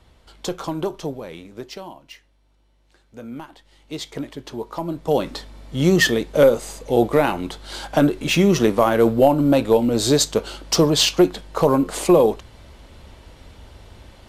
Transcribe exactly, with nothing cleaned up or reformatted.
to conduct away the charge. The mat is connected to a common point, usually earth or ground, and it's usually via a one mega ohm resistor to restrict current flow.